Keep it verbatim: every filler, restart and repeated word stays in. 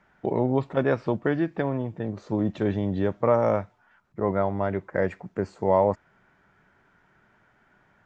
Pô, eu gostaria super de ter um Nintendo Switch hoje em dia pra jogar um Mario Kart com o pessoal.